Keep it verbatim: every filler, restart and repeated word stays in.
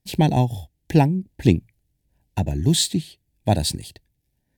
manchmal auch plang pling. Aber lustig war das nicht.